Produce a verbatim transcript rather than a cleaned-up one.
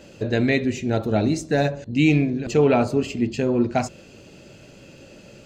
de mediu și naturaliste din liceul Azur și liceul Casa